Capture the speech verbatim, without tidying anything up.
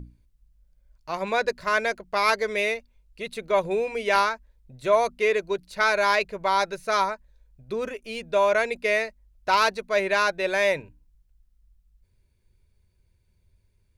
अहमद खानक पागमे किछु गहूम या जौ केर गुच्छा राखि बादशाह दुर्र ई दौरनिकेँ ताज पहिरा देलनि।